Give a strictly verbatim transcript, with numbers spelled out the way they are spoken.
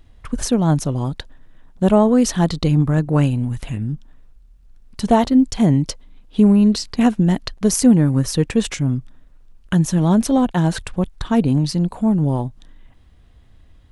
with Sir Launcelot, that always had Dame Bragwaine with him. To that intent he weened to have met the sooner with Sir Tristram, and Sir Launcelot asked what tidings in Cornwall.